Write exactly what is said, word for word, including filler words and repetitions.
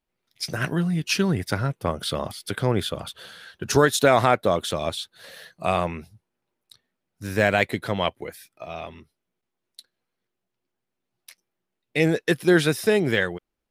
It's not really a chili. It's a hot dog sauce. It's a Coney sauce, Detroit-style hot dog sauce um, that I could come up with. Um, and if there's a thing there with